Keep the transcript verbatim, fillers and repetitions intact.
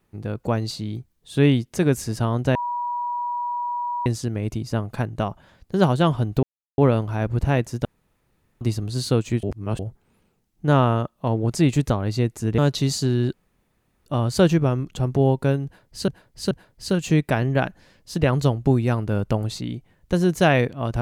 你的关系，所以这个词常常在电视媒体上看到，但是好像很多人还不太知道到底什么是社区。我们要说，那呃我自己去找了一些资料，那其实呃社区传播跟社社社区感染是两种不一样的东西，但是在呃台